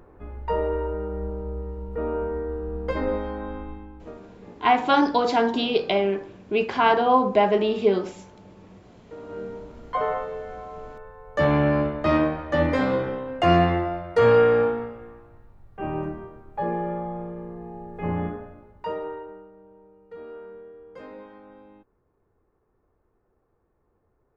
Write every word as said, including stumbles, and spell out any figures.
Ifan Old Chang Kee and Ricardo Beverly Hills.